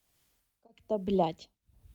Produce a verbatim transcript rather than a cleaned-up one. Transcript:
как-то блядь